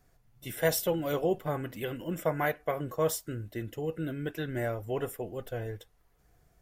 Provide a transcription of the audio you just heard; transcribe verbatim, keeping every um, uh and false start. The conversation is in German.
Die Festung Europa mit ihren unvermeidbaren Kosten, den Toten im Mittelmeer, wurde verurteilt.